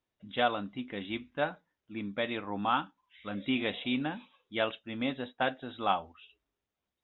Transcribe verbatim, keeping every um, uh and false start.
Ja l'Antic Egipte, l'Imperi Romà, l'Antiga Xina i els primers estats eslaus.